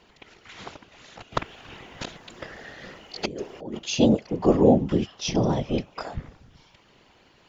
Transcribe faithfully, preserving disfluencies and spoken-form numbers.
Ты очень грубый человек.